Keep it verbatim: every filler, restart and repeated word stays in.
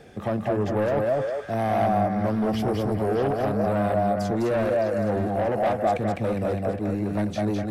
the counter as well, um, one more source of the goal, and um, so yeah, you know, all of that was kind of playing out as we eventually